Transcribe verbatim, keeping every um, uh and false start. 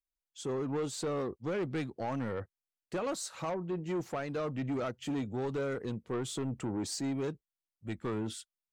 So it was a very big honor. Tell us, how did you find out? Did you actually go there in person to receive it? Because